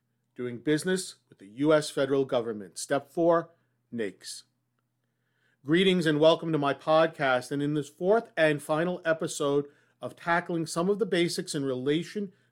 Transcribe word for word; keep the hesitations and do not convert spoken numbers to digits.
Doing business with the U S federal government. Step four, N A I C S. Greetings and welcome to my podcast, and in this fourth and final episode of tackling some of the basics in relation